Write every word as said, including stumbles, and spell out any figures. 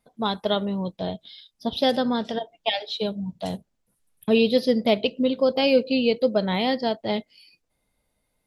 मात्रा में होता है। सबसे ज्यादा मात्रा में कैल्शियम होता है। और ये जो सिंथेटिक मिल्क होता है, क्योंकि ये तो बनाया जाता है